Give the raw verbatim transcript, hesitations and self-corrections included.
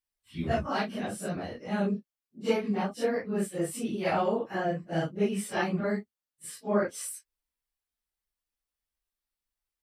the podcast summit. Um, David Meltzer was the C E O of the Lee Steinberg Sports